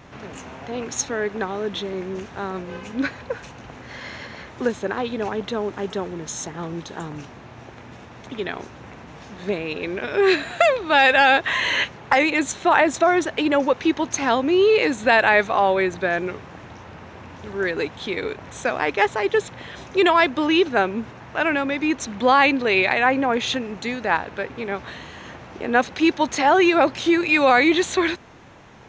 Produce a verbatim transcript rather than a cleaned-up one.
Thanks for acknowledging, um listen, I you know, I don't I don't wanna sound, um, you know, vain, but, uh, I mean, as far as far as, you know, what people tell me is that I've always been really cute, so I guess I just, you know, I believe them. I don't know, maybe it's blindly. I I know I shouldn't do that, but, you know, enough people tell you how cute you are, you just sort of